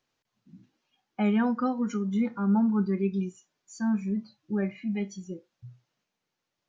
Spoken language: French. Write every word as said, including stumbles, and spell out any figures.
Elle est encore aujourd'hui un membre de l'église Saint-Jude où elle fut baptisée.